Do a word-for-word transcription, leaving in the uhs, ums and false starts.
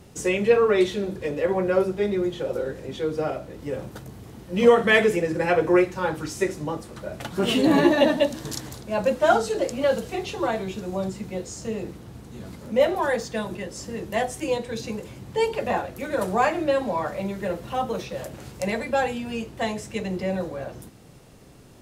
Same generation, and everyone knows that they knew each other, and he shows up, you know. New York Magazine is going to have a great time for six months with that. Yeah, but those are the, you know, the fiction writers are the ones who get sued. Yeah. Memoirists don't get sued. That's the interesting thing. Think about it. You're going to write a memoir and you're going to publish it, and everybody you eat Thanksgiving dinner with